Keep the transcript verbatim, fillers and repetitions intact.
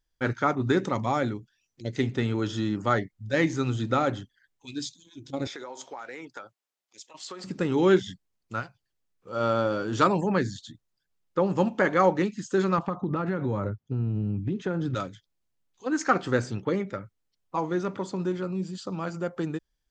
mercado de trabalho, para quem tem hoje, vai, dez anos de idade, quando esse cara chegar aos quarenta, as profissões que tem hoje, né, eh, já não vão mais existir. Então, vamos pegar alguém que esteja na faculdade agora, com vinte anos de idade. Quando esse cara tiver cinquenta, talvez a profissão dele já não exista mais, dependendo.